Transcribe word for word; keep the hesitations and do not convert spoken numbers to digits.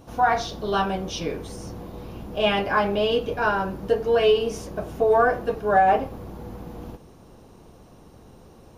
fresh lemon juice. And I made um, the glaze for the bread.